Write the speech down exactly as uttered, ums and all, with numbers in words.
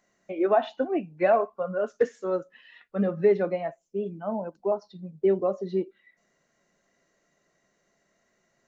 Eu acho tão legal quando as pessoas, quando eu vejo alguém assim, não, eu gosto de vender, eu gosto de...